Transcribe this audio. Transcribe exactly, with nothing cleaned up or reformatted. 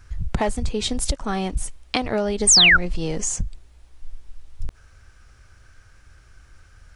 presentations to clients, and early design reviews.